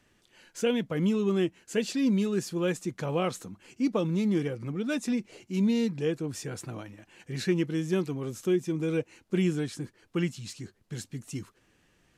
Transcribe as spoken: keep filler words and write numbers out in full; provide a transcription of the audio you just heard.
Сами помилованные сочли милость власти коварством и, по мнению ряда наблюдателей, имеют для этого все основания. Решение президента может стоить им даже призрачных политических перспектив.